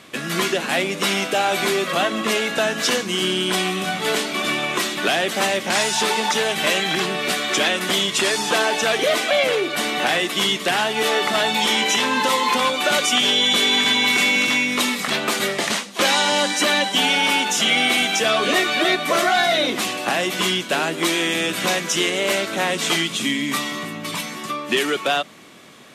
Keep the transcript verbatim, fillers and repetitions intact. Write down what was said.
你的海底大乐团陪伴着你，来拍拍手跟着 Henry 转一圈大叫耶嘿，海底大乐团已经统统到齐，大家一起叫 Hip Hip Hooray， 海底大乐团揭开序曲 They're about